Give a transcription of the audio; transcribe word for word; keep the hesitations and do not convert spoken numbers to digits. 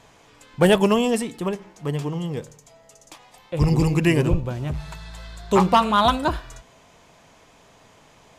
Banyak gunungnya nggak sih? Coba lihat, banyak gunungnya nggak? Eh, gunung-gunung gede nggak tuh? Banyak. Tumpang Malang kah?